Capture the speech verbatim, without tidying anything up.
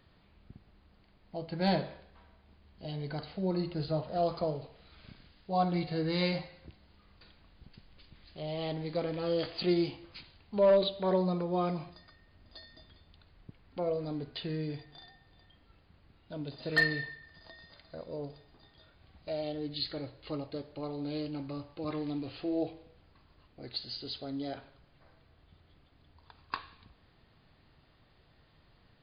not too bad. And we got four litres of alcohol, one litre there, and we got another three bottles, bottle number one, bottle number two, number three, uh oh, and we just got to fill up that bottle there, number bottle number four, which is this one, yeah.